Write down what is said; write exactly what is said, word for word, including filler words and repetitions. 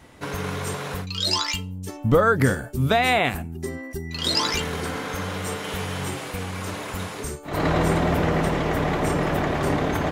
Burger, van.